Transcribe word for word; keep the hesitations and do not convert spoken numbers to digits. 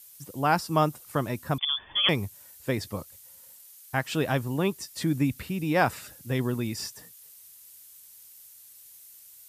last month from a company Facebook. Actually, I've linked to the P D F they released